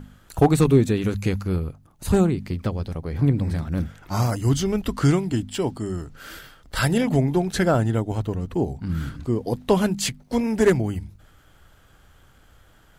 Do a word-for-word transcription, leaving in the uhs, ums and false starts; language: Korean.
거기서도 이제 이렇게 그 서열이 이렇게 있다고 하더라고요. 형님 동생 하는. 아 요즘은 또 그런 게 있죠. 그 단일 공동체가 아니라고 하더라도 음. 그 어떠한 직군들의 모임.